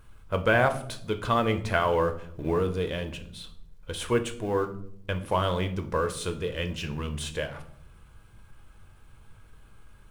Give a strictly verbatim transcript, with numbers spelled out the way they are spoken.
Abaft the conning tower were the engines, a switchboard, and finally the berths of the engine room staff.